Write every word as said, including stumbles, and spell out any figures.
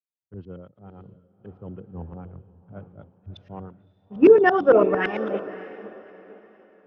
There's a, um, they filmed it in Ohio at, at his farm. You know though, Ryan, like